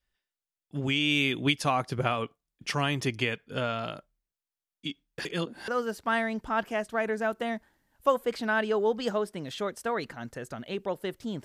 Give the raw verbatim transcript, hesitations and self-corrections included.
we we talked about trying to get uh, those aspiring podcast writers out there. Faux Fiction Audio will be hosting a short story contest on April fifteenth